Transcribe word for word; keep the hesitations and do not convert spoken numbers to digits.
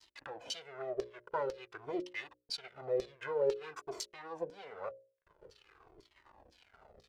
to consider all that you probably can make it, so that you may enjoy the skills of war.